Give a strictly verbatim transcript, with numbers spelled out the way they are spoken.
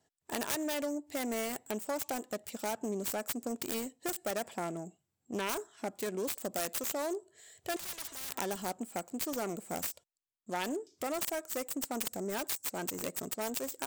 Eine Anmeldung per Mail an vorstand at piraten Bindestrich sachsen Punkt de hilft bei der Planung. Na, habt ihr Lust vorbeizuschauen? Dann hier nochmal alle harten Fakten zusammengefasst. Wann? Donnerstag, sechsundzwanzigster März zweitausendsechsundzwanzig